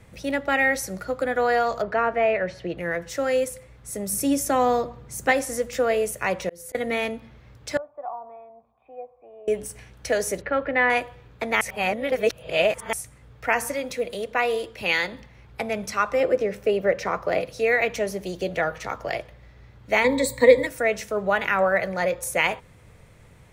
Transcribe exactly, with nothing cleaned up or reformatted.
peanut butter, some coconut oil, agave or sweetener of choice, some sea salt, spices of choice. I chose cinnamon, toasted almonds, chia seeds, toasted coconut, and that's it. Press it into an eight by eight pan and then top it with your favorite chocolate. Here I chose a vegan dark chocolate. Then just put it in the fridge for one hour and let it set.